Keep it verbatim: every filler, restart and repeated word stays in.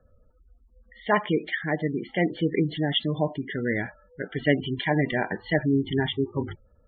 Sakic had an extensive international hockey career, representing Canada at seven international competitions.